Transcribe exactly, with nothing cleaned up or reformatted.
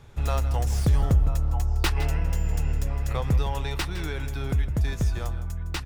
L'attention, comme dans les ruelles de Lutetia.